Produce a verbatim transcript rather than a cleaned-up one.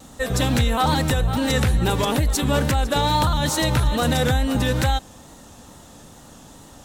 चमिहा जत्ने नवाहिच बरदाश मनरंजता